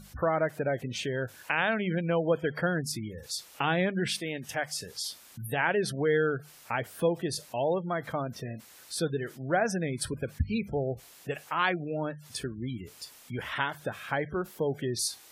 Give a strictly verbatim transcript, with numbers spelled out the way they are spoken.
product that I can share. I don't even know what their currency is. I understand Texas. That is where I focus all of my content so that it resonates with the people that I want to read it. You have to hyper-focus